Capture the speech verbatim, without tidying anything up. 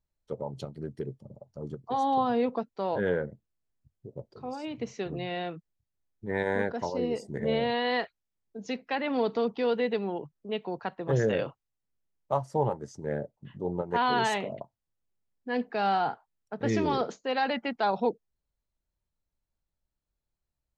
とかもちゃんと出てるから大丈夫ですけど。ああ、よかった。ええ、よかったです。かわいいですよね。うん、ねえ、かわいいで昔、すね。ね、実家でも東京ででも猫を飼ってええ。ましたよ。あ、そうなんですね。どんな猫ですか？はい。なんか、私もええ。捨てられてたほ